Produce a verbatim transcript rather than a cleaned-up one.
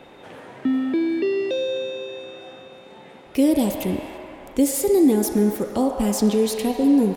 Good afternoon. This is an announcement for all passengers traveling on